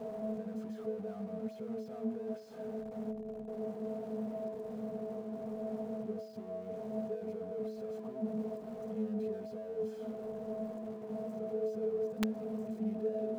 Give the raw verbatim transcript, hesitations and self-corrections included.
If we scroll down on our service objects, you'll see there's our Web Stuff group, and here's all of the bits that are within it if you need to edit.